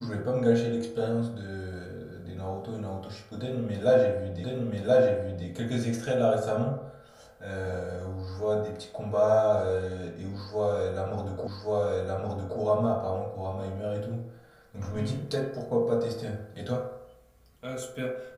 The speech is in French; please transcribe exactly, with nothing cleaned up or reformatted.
Je vais pas me gâcher l'expérience de, des Naruto et Naruto Shippuden, mais là j'ai vu des, mais là j'ai vu des quelques extraits là récemment euh, où je vois des petits combats euh, et où je vois la mort de je vois la mort de Kurama, apparemment Kurama il meurt et tout. Donc je me dis peut-être pourquoi pas tester. Et toi? Ah super.